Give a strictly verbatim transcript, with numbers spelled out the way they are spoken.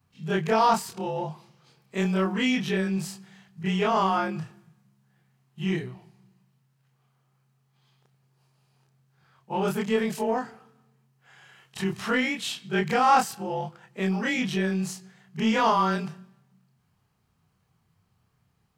the gospel in the regions beyond you. What was the giving for? To preach the gospel in regions beyond